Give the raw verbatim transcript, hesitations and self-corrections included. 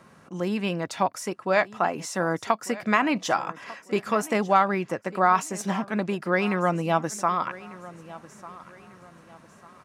leaving a toxic workplace or a toxic manager because they're worried that the grass is not going to be greener on the other side.